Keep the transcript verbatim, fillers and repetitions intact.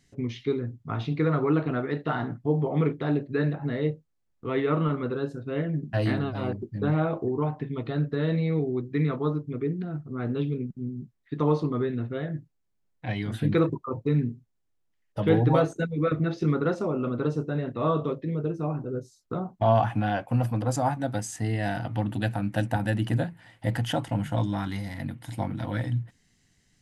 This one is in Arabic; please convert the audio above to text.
مشكله. عشان كده انا بقول لك انا بعدت عن الحب عمري بتاع الابتدائي، ان احنا ايه، غيرنا المدرسه، فاهم؟ ايوه انا ايوه فهمت. سبتها ورحت في مكان تاني والدنيا باظت ما بيننا، فما عدناش بن... في تواصل ما بيننا، فاهم؟ ايوه عشان فهمت. كده فكرتني. طب دخلت بقى هو، الثانوي بقى في نفس المدرسه ولا مدرسه تانيه؟ انت اه انت قلت لي مدرسه واحده بس، صح؟ اه احنا كنا في مدرسة واحدة، بس هي برضو جت عن تالتة اعدادي كده. هي كانت شاطرة ما شاء الله عليها، يعني بتطلع من الاوائل.